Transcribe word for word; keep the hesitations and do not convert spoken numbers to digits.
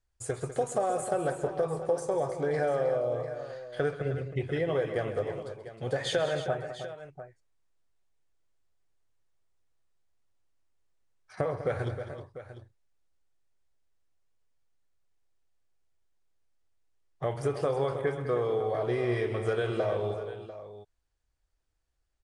بس في الطاسة أسهل لك، حطها في الطاسة وهتلاقيها خدت من ناحيتين وبقت جامدة برضه، وتحشيها اللي أنت عايزها. اه فعلا. أو بالذات لو هو كبد وعليه موتزاريلا أو